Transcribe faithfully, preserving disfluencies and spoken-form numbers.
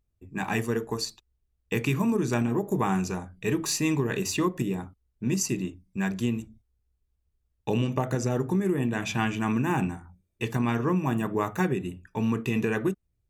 na Ivory Coast. Ekaiha omu ruzaana rw'okubanza erikusingurwa Ethiopia, Misiri na Guinea. Omu mpaka za rukumi rwenda nshanju na munaana ekamarira omu mwanya gwa kabiri omu mutendera gwe